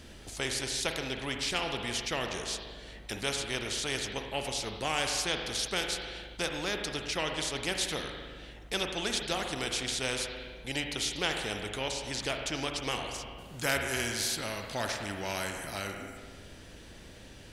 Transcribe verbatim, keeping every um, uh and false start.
faces second-degree child abuse charges. Investigators say it's what Officer Baez said to Spence that led to the charges against her. In a police document, she says, "You need to smack him because he's got too much mouth." That is uh, partially why I